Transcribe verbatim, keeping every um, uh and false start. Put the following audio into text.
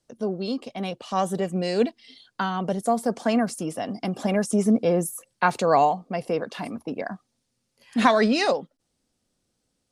the week in a positive mood. Um, but it's also planner season, and planner season is, after all, my favorite time of the year. How are you?